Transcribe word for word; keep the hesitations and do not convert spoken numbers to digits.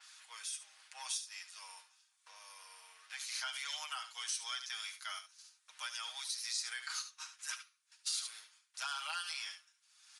koje su u Bosni do o, nekih aviona koji su letjeli ka Banja Luci, ti si rekao da su dan ranije